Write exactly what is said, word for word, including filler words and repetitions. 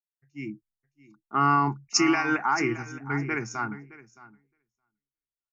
Aquí. Um, si la, ay, esa sí es interesante.